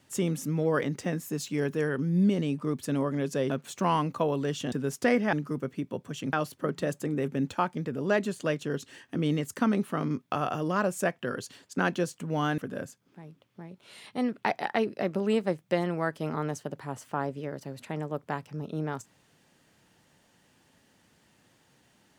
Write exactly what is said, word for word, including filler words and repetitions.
seems more intense this year. There are many groups and organizations, a strong coalition to the state, had a group of people pushing House protesting. They've been talking to the legislatures. I mean, it's coming from a, a lot of sectors. It's not just one for this. Right, right. And I, I, I believe I've been working on this for the past five years. I was trying to look back at my emails.